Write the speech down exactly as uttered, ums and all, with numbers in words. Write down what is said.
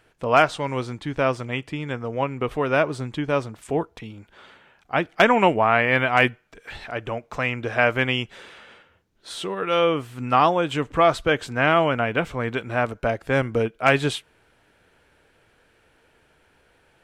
The last one was in two thousand eighteen, and the one before that was in two thousand fourteen. I, I don't know why, and I, I don't claim to have any sort of knowledge of prospects now, and I definitely didn't have it back then, but I just...